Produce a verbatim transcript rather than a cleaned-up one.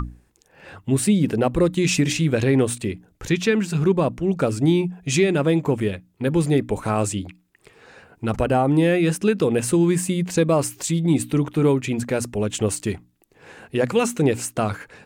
Musí jít naproti širší veřejnosti, přičemž zhruba půlka z ní žije na venkově nebo z něj pochází. Napadá mě, jestli to nesouvisí třeba s třídní strukturou čínské společnosti. Jak vlastně vztah